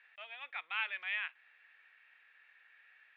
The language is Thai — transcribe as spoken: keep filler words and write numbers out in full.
เอองั้นก็กลับบ้านเลยไหมอ่ะ